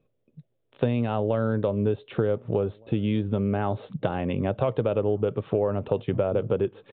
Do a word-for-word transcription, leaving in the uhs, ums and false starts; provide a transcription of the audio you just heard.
thing I learned on this trip was to use the mouse dining. I talked about it a little bit before, and I told you about it, but it's